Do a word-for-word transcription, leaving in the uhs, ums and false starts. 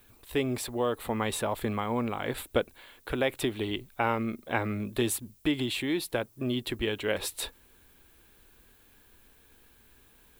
things work for myself in my own life, but collectively, um, um, there's big issues that need to be addressed.